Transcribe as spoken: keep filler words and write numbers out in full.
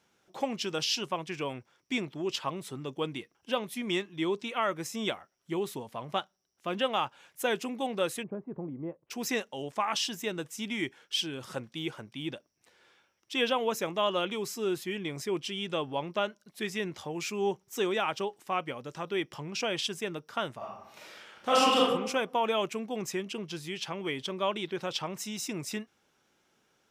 控制的释放这种病毒长存的观点，让居民留第二个心眼儿，有所防范。反正啊，在中共的宣传系统里面，出现偶发事件的几率是很低很低的。这也让我想到了六四学运领袖之一的王丹最近投书自由亚洲发表的他对彭帅事件的看法。他说，彭帅爆料中共前政治局常委张高丽对他长期性侵。